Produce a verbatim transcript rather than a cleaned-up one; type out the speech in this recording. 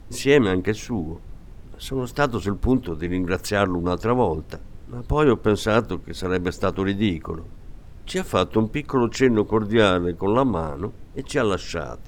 insieme anche il suo. Sono stato sul punto di ringraziarlo un'altra volta, ma poi ho pensato che sarebbe stato ridicolo. Ci ha fatto un piccolo cenno cordiale con la mano e ci ha lasciati.